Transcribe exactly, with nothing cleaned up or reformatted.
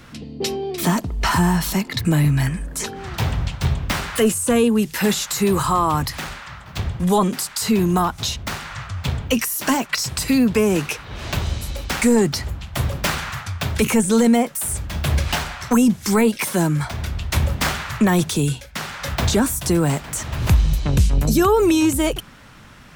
That perfect moment. They say we push too hard, want too much, expect too big. Good. Because limits, we break them. Nike. Just do it. Your music